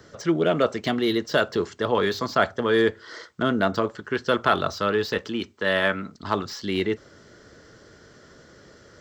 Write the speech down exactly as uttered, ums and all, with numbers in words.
Jag tror ändå att det kan bli lite så här tufft. Det har ju som sagt, det var ju med undantag för Crystal Palace så har det ju sett lite eh, halvslirigt